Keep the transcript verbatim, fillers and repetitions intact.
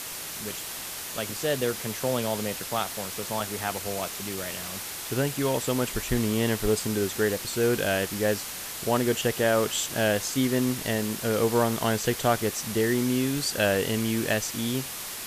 which, like you said, they're controlling all the major platforms, so it's not like we have a whole lot to do right now. So thank you all so much for tuning in and for listening to this great episode. Uh, if you guys want to go check out uh, Steven and uh, over on, on his TikTok, it's Dairy Muse, uh, M U S E.